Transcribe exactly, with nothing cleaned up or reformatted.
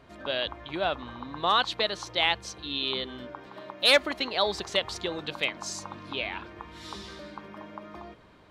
but you have much better stats in everything else except skill and defense. Yeah.